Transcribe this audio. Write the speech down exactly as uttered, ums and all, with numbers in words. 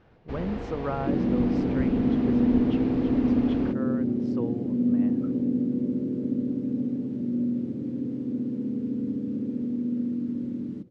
Whence arise those strange physical changes which occur in the soul of man?